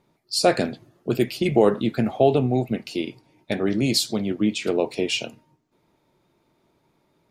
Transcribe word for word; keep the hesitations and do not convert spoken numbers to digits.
Second, with a keyboard you can hold a movement key and release when you reach your location.